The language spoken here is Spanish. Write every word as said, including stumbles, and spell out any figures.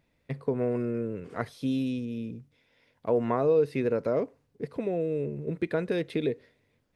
Es como un ají ahumado, deshidratado. Es como un, un picante de Chile.